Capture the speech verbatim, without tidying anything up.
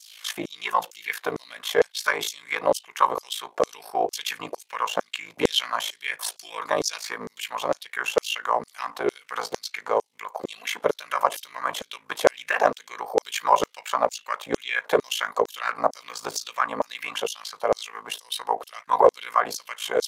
Chwili niewątpliwie w tym momencie staje się jedną z kluczowych osób ruchu przeciwników Poroszenki. Bierze na siebie współorganizację być może nawet jakiegoś szerszego antyprezydenckiego bloku. Nie musi pretendować w tym momencie do bycia liderem tego ruchu. Być może poprze na przykład Julię Tymoszenko, która na pewno zdecydowanie ma największe szanse teraz, żeby być tą osobą, która mogłaby rywalizować z